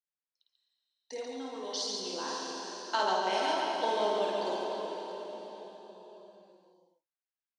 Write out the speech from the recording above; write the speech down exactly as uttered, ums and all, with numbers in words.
Té una olor similar a la pera o l'albercoc.